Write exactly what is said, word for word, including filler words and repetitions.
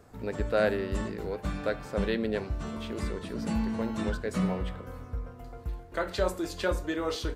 на гитаре. И вот так со временем учился, учился потихоньку, можно сказать, самоучка. Как часто сейчас берешь